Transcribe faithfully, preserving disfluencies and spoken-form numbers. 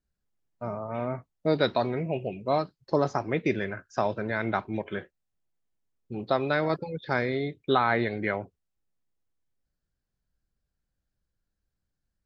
อ๋อเออแต่ตอนนั้นของผมก็โทรศัพท์ไม่ติดเลยนะเสาสัญญาณดับหมดเลยผมจำได้ว่าต้องใช้ไลน์อย่างเดียว